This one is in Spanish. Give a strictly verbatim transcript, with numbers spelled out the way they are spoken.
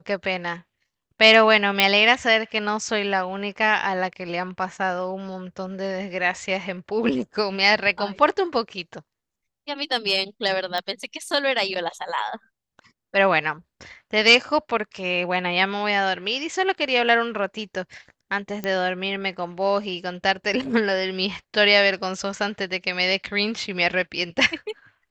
Qué pena. Pero bueno, me alegra saber que no soy la única a la que le han pasado un montón de desgracias en público. Me Ay, reconforta un poquito. y a mí también, la verdad, pensé que solo era yo la salada. Pero bueno, te dejo porque, bueno, ya me voy a dormir y solo quería hablar un ratito antes de dormirme con vos y contarte lo, lo de mi historia vergonzosa antes de que me dé cringe y me arrepienta.